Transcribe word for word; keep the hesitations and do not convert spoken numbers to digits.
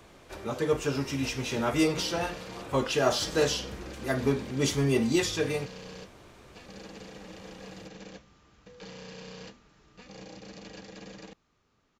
Dlatego przerzuciliśmy się na większe, chociaż też jakby byśmy mieli jeszcze większe.